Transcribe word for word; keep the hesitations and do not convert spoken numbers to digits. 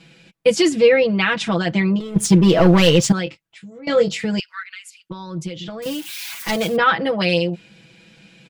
it's just very natural that there needs to be a way to like really, truly organize people digitally, and not in a way